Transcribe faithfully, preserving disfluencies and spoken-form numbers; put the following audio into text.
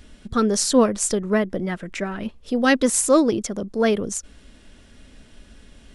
Upon the sword stood red but never dry. He wiped it slowly till the blade was